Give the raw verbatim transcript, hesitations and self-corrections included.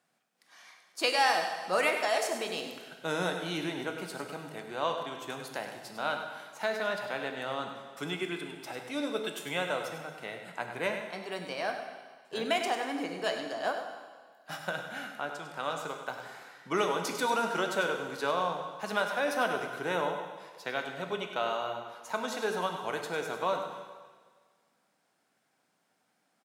제가 뭘 할까요, 선배님? 응, 이 일은 이렇게 저렇게 하면 되고요. 그리고 주영 씨도 알겠지만 사회생활 잘하려면 분위기를 좀 잘 띄우는 것도 중요하다고 생각해. 안 그래? 안 그런데요? 일만 잘하면 되는 거 아닌가요? 아, 좀 당황스럽다. 물론 원칙적으로는 그렇죠, 여러분, 그죠? 하지만 사회생활이 어디 그래요? 제가 좀 해보니까 사무실에서건 거래처에서건